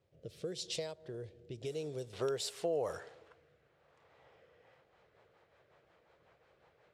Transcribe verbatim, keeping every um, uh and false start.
the first chapter, beginning with verse four.